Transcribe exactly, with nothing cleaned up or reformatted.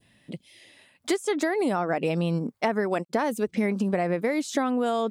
Just a journey already. I mean, everyone does with parenting, but I have a very strong-willed